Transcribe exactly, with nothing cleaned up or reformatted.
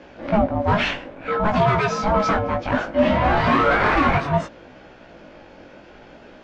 我我我停留在食物上，大家。